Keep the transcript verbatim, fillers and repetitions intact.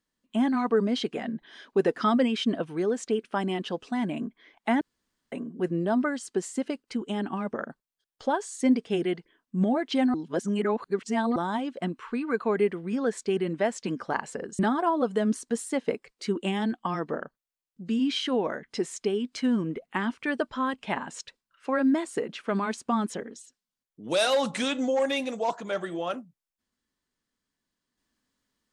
Ann Arbor, Michigan, with a combination of real estate financial planning and with numbers specific to Ann Arbor, plus syndicated, more general live and pre-recorded real estate investing classes, not all of them specific to Ann Arbor. Be sure to stay tuned after the podcast for a message from our sponsors. Well, good morning and welcome, everyone.